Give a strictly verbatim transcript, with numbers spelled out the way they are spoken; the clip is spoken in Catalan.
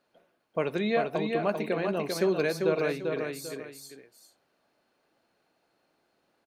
perdria automàticament el seu dret de reingrés.